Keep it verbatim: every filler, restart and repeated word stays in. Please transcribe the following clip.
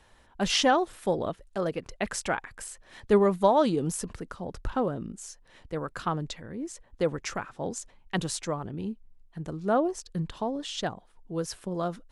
a shelf full of elegant extracts. There were volumes simply called poems. There were commentaries, there were travels, and astronomy, and the lowest and tallest shelf was full of